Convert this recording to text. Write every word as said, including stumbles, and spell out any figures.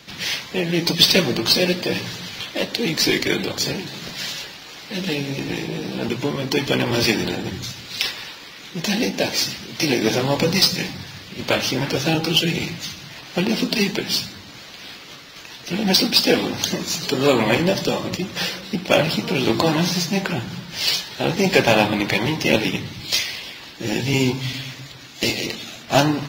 اللي تبستعمل دوك سالت تو إكس كذا دوك سالت هذا بوم تو είπανε μαζί δηλαδή. Μετά λέει εντάξει, τι λέει, δεν θα μου απαντήσετε. Υπάρχει μετά θάνατο ζωή. Μα λέει αφού το είπες. Και λέει, μες το πιστεύω. Το δόγμα είναι αυτό, ότι υπάρχει, προσδοκόμαστε στην νεκρό. Αλλά δεν καταλάβανε κανεί τι έλεγε. Δηλαδή, ε, αν